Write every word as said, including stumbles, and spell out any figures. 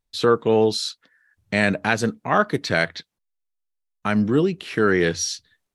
circles. And as an architect, I'm really curious